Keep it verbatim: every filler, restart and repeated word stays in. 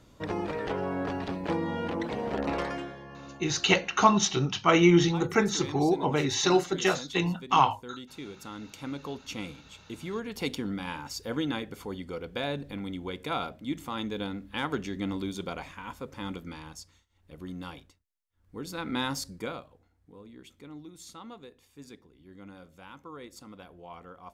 is kept constant by using the principle of a self-adjusting arc. thirty-two, it's on chemical change. If you were to take your mass every night before you go to bed and when you wake up, you'd find that on average you're going to lose about a half a pound of mass every night. Where does that mass go? Well, you're going to lose some of it physically. You're going to evaporate some of that water off